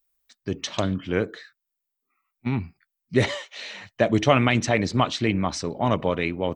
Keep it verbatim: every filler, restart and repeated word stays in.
the toned look. Mm. Yeah, that we're trying to maintain as much lean muscle on a body while